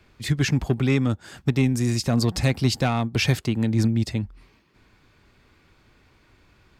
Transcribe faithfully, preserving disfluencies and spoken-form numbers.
die typischen Probleme, mit denen Sie sich dann so täglich da beschäftigen in diesem Meeting?